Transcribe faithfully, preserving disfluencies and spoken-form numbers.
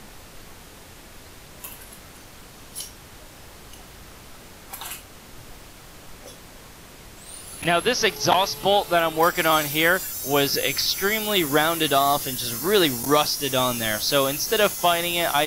Now this exhaust bolt that I'm working on here was extremely rounded off and just really rusted on there. So instead of fighting it, I